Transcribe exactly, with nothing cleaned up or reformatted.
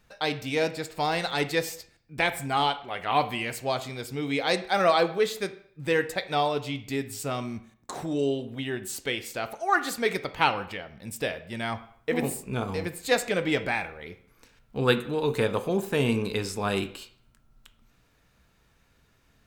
idea just fine. I just, that's not like obvious watching this movie. I, I don't know. I wish that their technology did some cool, weird space stuff, or just make it the power gem instead, you know? If well, it's no. if it's just going to be a battery. Well, like, well, okay, the whole thing is like,